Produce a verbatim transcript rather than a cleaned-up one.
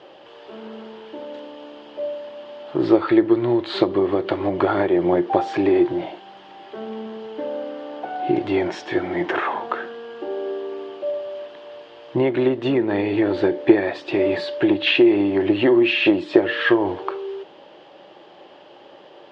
Захлебнуться бы в этом угаре, мой последний, единственный друг. Не гляди на ее запястье, из плечей ее льющийся шелк.